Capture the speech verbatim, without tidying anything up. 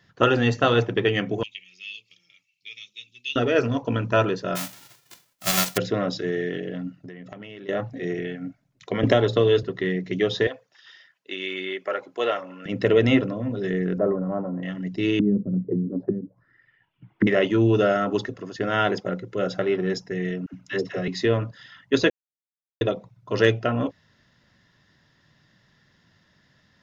Tal vez necesitaba este pequeño empujón que me has dado para de una vez, ¿no? Comentarles a, a las personas eh, de mi familia, eh, comentarles todo esto que, que yo sé y para que puedan intervenir, ¿no? De, darle una mano a mi, a mi tío, para que, no sé, pida ayuda, busque profesionales para que pueda salir de, este, de esta adicción. Yo sé que es la correcta, ¿no?